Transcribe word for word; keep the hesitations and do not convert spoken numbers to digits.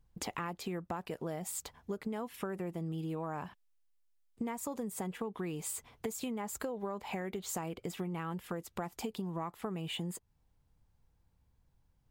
To add to your bucket list, look no further than Meteora. Nestled in central Greece, this UNESCO World Heritage Site is renowned for its breathtaking rock formations